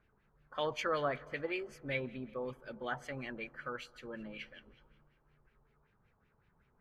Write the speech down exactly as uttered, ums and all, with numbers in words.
Cultural activities may be both a blessing and a curse to a nation.